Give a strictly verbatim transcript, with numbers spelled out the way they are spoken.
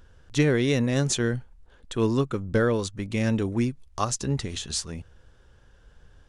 Jerry, in answer to a look of Beryl's, began to weep ostentatiously.